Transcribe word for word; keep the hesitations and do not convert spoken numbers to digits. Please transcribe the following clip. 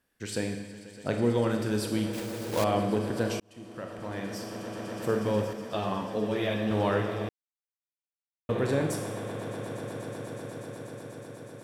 Interesting. Like we're going into this week um, with potential two prep plans for both um, away at Newark. Represents